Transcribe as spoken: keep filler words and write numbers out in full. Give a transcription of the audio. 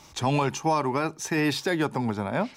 정월 초하루가 새해의 시작이었던 거잖아요.